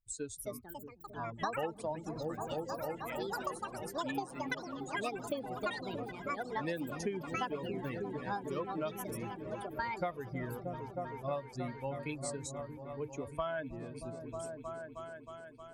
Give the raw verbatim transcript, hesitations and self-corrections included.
system, um, bolts onto the and then the tube is built in. You open up the cover here of the bulk ink system. What you'll find is, is